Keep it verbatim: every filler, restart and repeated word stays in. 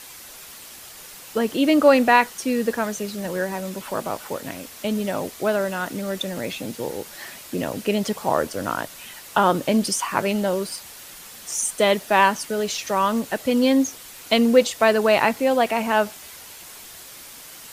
like, even going back to the conversation that we were having before about Fortnite and, you know, whether or not newer generations will, you know, get into cards or not. Um, and just having those steadfast, really strong opinions, in which, by the way, I feel like I have